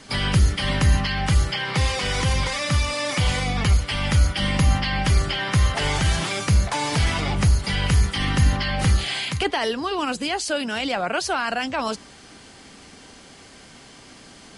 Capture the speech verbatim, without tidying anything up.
¿Qué tal? Muy buenos días, soy Noelia Barroso, arrancamos.